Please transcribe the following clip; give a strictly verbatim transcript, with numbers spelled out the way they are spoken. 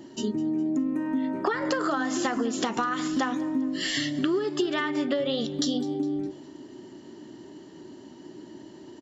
Quanto costa questa pasta? Due tirate d'orecchi.